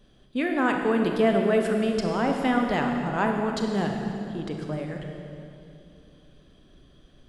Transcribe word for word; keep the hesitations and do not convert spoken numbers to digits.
"You're not going to get away from me till I've found out what I want to know," he declared.